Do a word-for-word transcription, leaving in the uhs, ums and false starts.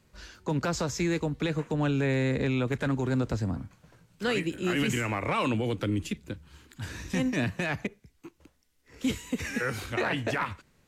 con casos así de complejos como el de el, lo que están ocurriendo esta semana. No, a, y, mí, y, a mí me tiene amarrado, no puedo contar ni chiste. ¿Quién? Ay, ya.